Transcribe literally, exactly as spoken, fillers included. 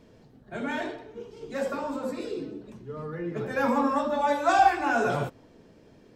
Amén. Ya estamos así. El teléfono no te va a ayudar en nada.